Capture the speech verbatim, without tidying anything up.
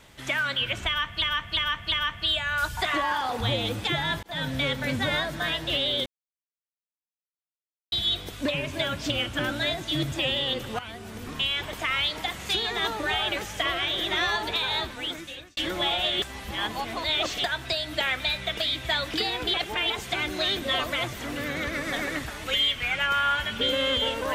Don't you just flower, flower, flower, flower, feel so wake up the members of my name. There's no chance unless you take one at a time to see the brighter side of every situation. Unless some things are meant to be, so give me a price and leave the rest. Leave it all to me.